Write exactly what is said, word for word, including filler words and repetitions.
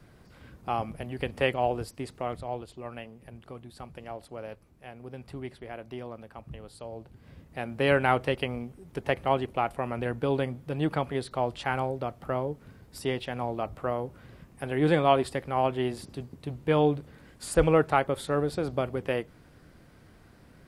Um, and you can take all this, these products, all this learning, and go do something else with it. And within two weeks, we had a deal, and the company was sold. And they are now taking the technology platform, and they're building, the new company is called Channel dot pro, C H N L dot pro. And they're using a lot of these technologies to, to build similar type of services, but with a